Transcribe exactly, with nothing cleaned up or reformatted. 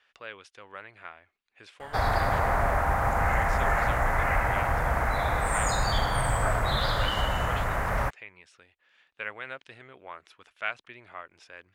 Play was still running high. His former simultaneously that I went up to him at once with a fast-beating heart and said,